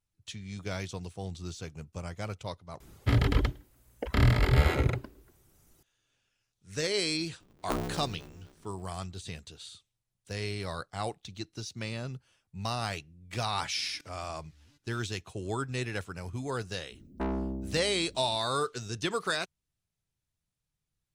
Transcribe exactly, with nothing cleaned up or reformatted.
to you guys on the phones of this segment, but I got to talk about. They are coming for Ron DeSantis. They are out to get this man. My gosh, um, there is a coordinated effort. Now, who are they? They are the Democrats.